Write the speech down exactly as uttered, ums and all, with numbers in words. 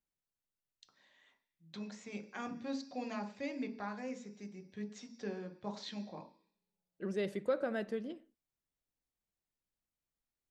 Donc c'est un peu ce qu'on a fait, mais pareil, c'était des petites euh, portions, quoi. Vous avez fait quoi comme atelier?